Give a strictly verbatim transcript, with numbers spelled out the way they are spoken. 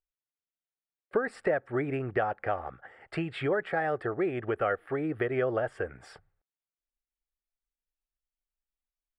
first step reading dot com. Teach your child to read with our free video lessons.